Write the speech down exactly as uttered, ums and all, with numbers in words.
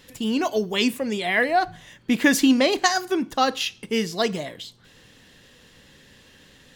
fifteen away from the area because he may have them touch his leg hairs.